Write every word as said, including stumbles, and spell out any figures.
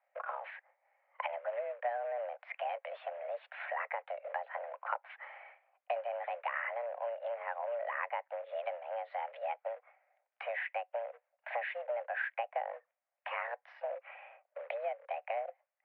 auf. Eine Glühbirne mit gelblichem Licht flackerte über seinem Kopf. In den Regalen um ihn herum lagerten jede Menge Servietten, Tischdecken, verschiedene Bestecke, Kerzen, Bierdeckel,